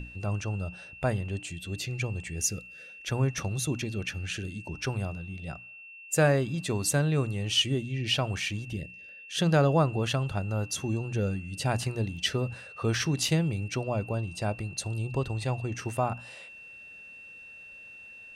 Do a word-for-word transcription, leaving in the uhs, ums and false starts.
当中呢，扮演着举足轻重的角色，成为重塑这座城市的一股重要的力量。在一九三六年十月一日上午十一点，盛大的万国商团呢，簇拥着余洽清的礼车和数千名中外观礼嘉宾，从宁波同乡会出发，